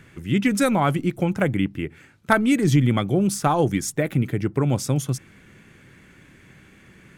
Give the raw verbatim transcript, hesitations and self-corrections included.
covid dezenove e contra a gripe. Tamires de Lima Gonçalves, técnica de promoção social.